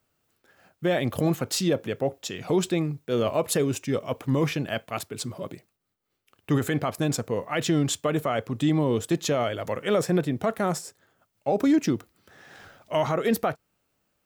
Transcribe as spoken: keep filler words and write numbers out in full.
Hver en krone fra tier bliver brugt til hosting, bedre optageudstyr og promotion af brætspil som hobby. Du kan finde Papsnenser på iTunes, Spotify, Podimo, Stitcher eller hvor du ellers henter din podcast, og på YouTube. Og har du indspark